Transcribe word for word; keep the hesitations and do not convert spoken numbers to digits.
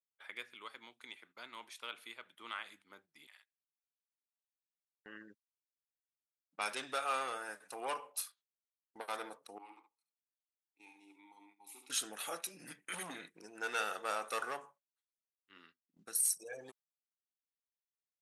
الحاجات اللي الواحد ممكن يحبها إن هو بيشتغل فيها بدون عائد مادي يعني. إمم. بعدين بقى اتطوّرت، بعد ما اتطوّرت يعني ما ما وصلتش لمرحلة إن إن أنا بقى أدرّب، إمم. بس يعني